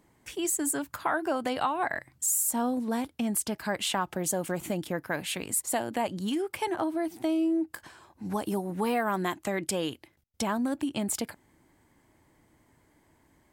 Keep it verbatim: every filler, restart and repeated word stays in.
pieces of cargo they are. So let Instacart shoppers overthink your groceries so that you can overthink what you'll wear on that third date. Download the Instacart.